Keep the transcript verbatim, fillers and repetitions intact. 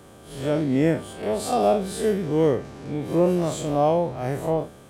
Então, eu falava do servidor, no plano nacional, a reforma